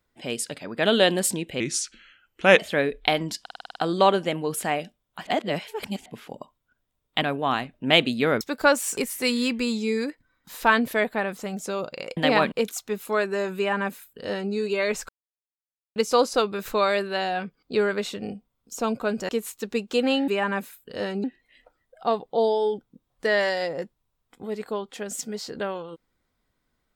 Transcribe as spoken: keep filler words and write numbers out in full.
piece. Okay, we're going to learn this new piece. Play it through. And a lot of them will say, I don't know, I've never heard that before. I know why. Maybe you're a... It's because it's the Y B U fanfare kind of thing. So and they yeah, won't... it's before the Vienna uh, New Year's. It's also before the Eurovision Song Contest. It's the beginning Vienna uh, of all the, what do you call transmission? Oh,